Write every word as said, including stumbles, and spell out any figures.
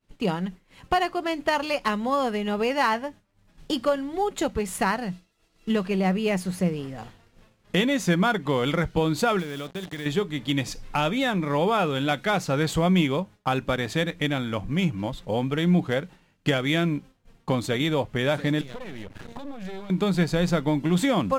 para comentarle a modo de novedad y con mucho pesar lo que le había sucedido. En ese marco, el responsable del hotel creyó que quienes habían robado en la casa de su amigo, al parecer eran los mismos, hombre y mujer, que habían conseguido hospedaje en el previo. ¿Cómo llegó entonces a esa conclusión?